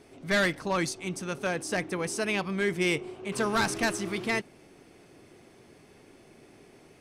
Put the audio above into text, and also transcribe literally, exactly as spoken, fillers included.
Very close into the third sector. We're setting up a move here into Raskatz if we can.